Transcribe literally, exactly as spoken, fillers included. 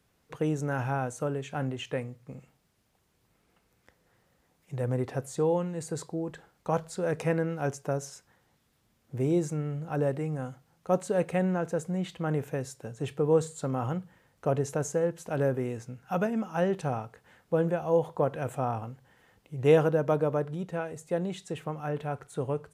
Gepriesener Herr, soll ich an dich denken. In der Meditation ist es gut, Gott zu erkennen als das Wesen aller Dinge, Gott zu erkennen als das Nicht-Manifeste, sich bewusst zu machen, Gott ist das Selbst aller Wesen. Aber im Alltag wollen wir auch Gott erfahren. Die Lehre der Bhagavad Gita ist ja nicht, sich vom Alltag zurückzuziehen,